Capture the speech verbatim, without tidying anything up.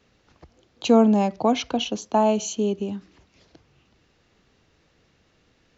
черная кошка шестая серия